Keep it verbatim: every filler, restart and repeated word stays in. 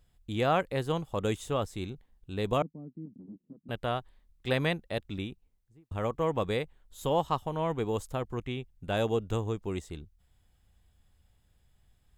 ইয়াৰ এজন সদস্য আছিল লেবাৰ পাৰ্টিৰ ভৱিষ্যৎ নেতা ক্লেমেণ্ট এটলি, যি ভাৰতৰ বাবে স্ব-শাসনৰ ব্যৱস্থাৰ প্ৰতি দায়বদ্ধ হৈ পৰিছিল।